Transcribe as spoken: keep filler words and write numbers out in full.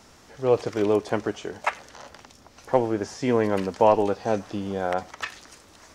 relatively low temperature. Probably the sealing on the bottle that had the uh,